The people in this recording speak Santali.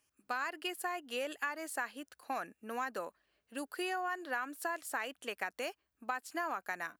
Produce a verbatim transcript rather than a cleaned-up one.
ᱵᱟᱨ ᱜᱮᱥᱟᱭ ᱜᱮᱞ ᱟᱨᱮ ᱥᱟᱹᱦᱤᱛ ᱠᱷᱚᱱ ᱱᱚᱣᱟ ᱫᱚ ᱨᱩᱠᱷᱤᱭᱟᱹᱣᱟᱱ ᱨᱟᱢᱥᱟᱨ ᱥᱟᱤᱴ ᱞᱮᱠᱟᱛᱮ ᱵᱟᱪᱷᱱᱟᱣ ᱟᱠᱟᱱᱟ ᱾